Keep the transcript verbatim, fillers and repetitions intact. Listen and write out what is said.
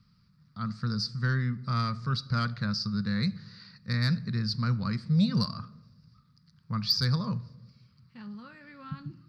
on for this very uh, first podcast of the day, and it is my wife, Mila. Why don't you say hello? Hello, everyone.